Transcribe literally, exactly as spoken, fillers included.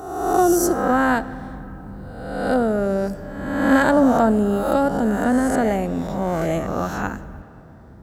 รู้สึกว่าเออณอารมณ์ตอนนี้ก็ตอนนี้ก็น่าจะแรงพอแล้วอะค่ะ